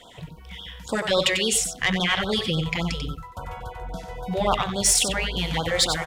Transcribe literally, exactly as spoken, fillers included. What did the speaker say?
For Buildries, I'm Natalie Van Gundy. More on this story and others are